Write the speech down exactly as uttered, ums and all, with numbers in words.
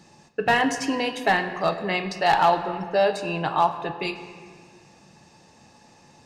The band Teenage Fanclub named their album thirteen after Big